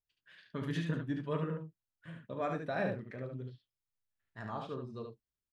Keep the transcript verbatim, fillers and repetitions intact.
مفيش تبديل بره. طبعا انت عارف الكلام ده. احنا عشرة بالظبط.